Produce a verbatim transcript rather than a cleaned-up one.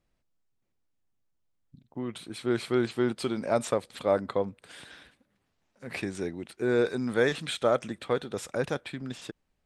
Gut, ich will, ich will, ich will zu den ernsthaften Fragen kommen. Okay, sehr gut. Äh, in welchem Staat liegt heute das altertümliche